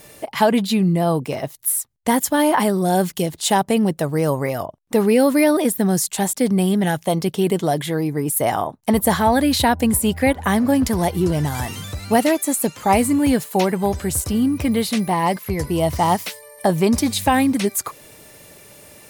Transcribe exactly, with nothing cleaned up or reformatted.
How did you know gifts? That's why I love gift shopping with The RealReal. The RealReal is the most trusted name in authenticated luxury resale. And it's a holiday shopping secret I'm going to let you in on. Whether it's a surprisingly affordable, pristine condition bag for your B F F, a vintage find that's cool.